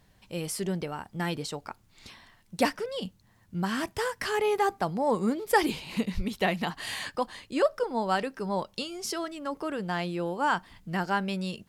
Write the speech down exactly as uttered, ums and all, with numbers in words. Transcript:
えー、するんではないでしょうか。逆にまたカレーだった、もううんざりみたいな、こう良くも悪くも印象に残る内容は長めに